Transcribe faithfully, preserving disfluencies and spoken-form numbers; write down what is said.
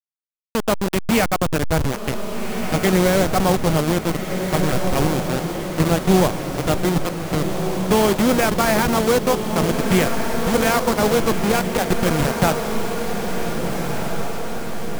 Utamulimbia kama serikali ya Kenya. Lakini wewe kama uko na uwezo kama unauza, unajua utapinga. So yule ambaye hana uwezo utamlipia. Yule yako na uwezo kiasi atapeni tatu.